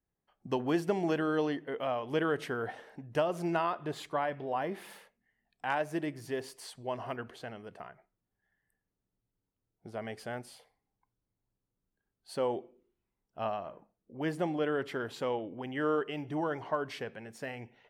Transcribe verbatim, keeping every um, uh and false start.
The wisdom literally, uh, literature does not describe life as it exists one hundred percent of the time. Does that make sense? So, uh, wisdom literature, so when you're enduring hardship and it's saying,